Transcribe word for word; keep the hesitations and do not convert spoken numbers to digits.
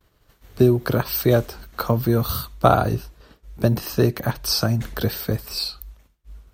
Bywgraffiad cofiwch baedd benthyg Atsain Griffiths.